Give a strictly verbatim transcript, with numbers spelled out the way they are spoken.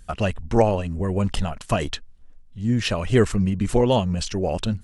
Not like brawling where one cannot fight. You shall hear from me before long, Mister Walton.